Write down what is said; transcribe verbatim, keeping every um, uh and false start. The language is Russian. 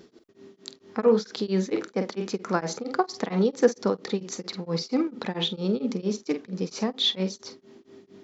Русский язык для третьеклассников, страница сто тридцать восемь, упражнение двести пятьдесят шесть.